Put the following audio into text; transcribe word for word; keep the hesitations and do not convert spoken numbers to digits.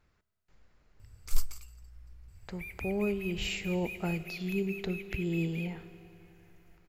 Тупой еще один тупее.